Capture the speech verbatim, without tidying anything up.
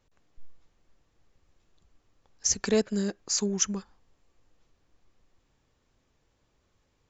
секретная служба